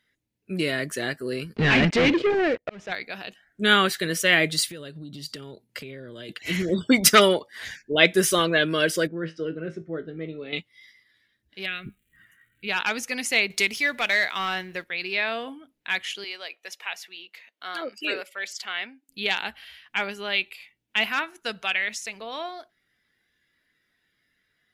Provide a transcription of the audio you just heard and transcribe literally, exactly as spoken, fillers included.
Yeah, exactly. Yeah, I, I did hear. Oh, sorry. Go ahead. No, I was gonna say I just feel like we just don't care. Like we don't like the song that much. Like we're still gonna support them anyway. Yeah, yeah. I was gonna say I did hear Butter on the radio actually, like this past week, um, oh, for the first time. Yeah, I was like, I have the Butter single.